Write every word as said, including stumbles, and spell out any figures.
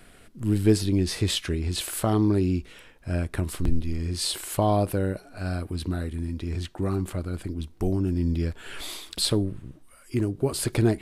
revisiting his history. His family uh, come from India. His father uh, was married in India. His grandfather, I think, was born in India. So, you know, what's the connection